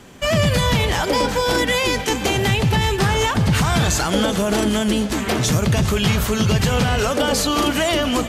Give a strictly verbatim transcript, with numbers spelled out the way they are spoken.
सामना घर ननी झरका खुली फुल गजरा लगा सुरे